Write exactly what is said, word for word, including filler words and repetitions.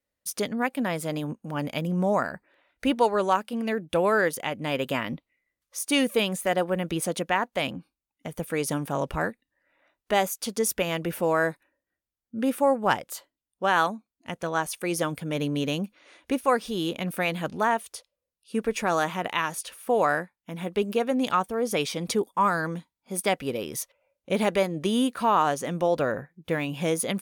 Just didn't recognize anyone anymore. People were locking their doors at night again. Stu thinks that it wouldn't be such a bad thing if the free zone fell apart. Best to disband before... Before what? Well, at the last free zone committee meeting, before he and Fran had left, Hugh Petrella had asked for and had been given the authorization to arm his deputies. It had been the cause in Boulder during his and